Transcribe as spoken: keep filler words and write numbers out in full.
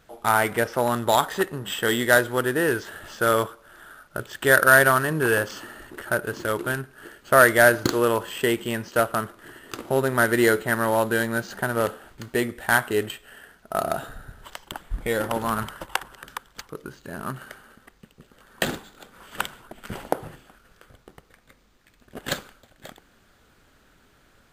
I guess I'll unbox it and show you guys what it is. So let's get right on into this. Cut this open. Sorry guys, it's a little shaky and stuff. I'm holding my video camera while doing this. Kind of a big package. Uh, here, hold on. Put this down.